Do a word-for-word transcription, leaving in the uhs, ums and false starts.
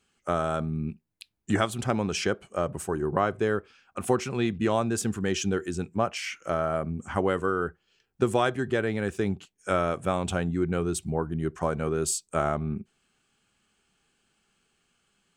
Um, you have some time on the ship uh, before you arrive there. Unfortunately, beyond this information, there isn't much. Um, however, the vibe you're getting, and I think uh, Valentine, you would know this. Morgan, you would probably know this. Um,